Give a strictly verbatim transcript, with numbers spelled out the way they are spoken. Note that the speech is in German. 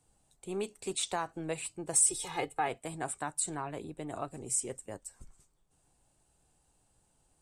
Die Mitgliedstaaten möchten, dass Sicherheit weiterhin auf nationaler Ebene organisiert wird.